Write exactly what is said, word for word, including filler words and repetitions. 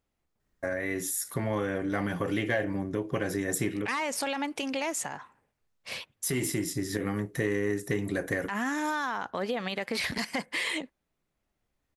Es como la mejor liga del mundo, por así decirlo. Ah, es solamente inglesa. Sí, sí, sí, solamente es de Inglaterra. Ah, oye, mira que yo,